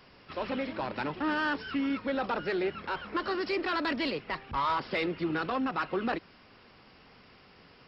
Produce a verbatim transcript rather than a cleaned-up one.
Cosa mi ricordano? Ah, sì, quella barzelletta. Ma cosa c'entra la barzelletta? Ah, senti, una donna va col marito.